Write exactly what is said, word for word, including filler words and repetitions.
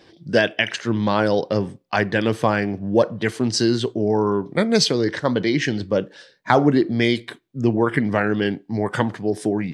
that extra mile of identifying what differences, or not necessarily accommodations, but how would it make the work environment more comfortable for you?